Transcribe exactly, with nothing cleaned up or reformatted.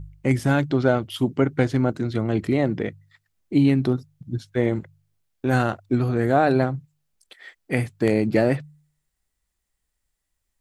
Exacto, o sea, súper pésima atención al cliente. Y entonces, este, la, los de Gala, este, ya